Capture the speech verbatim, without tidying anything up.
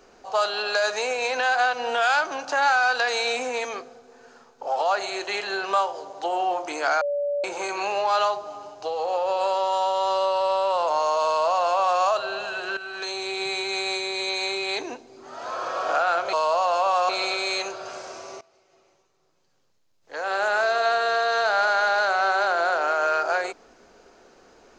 الذين أنعمت عليهم غير المغضوب عليهم ولا الضالين آمين. يا